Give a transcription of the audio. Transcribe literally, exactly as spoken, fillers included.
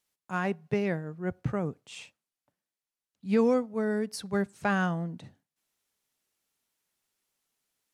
I bear reproach. Your words were found.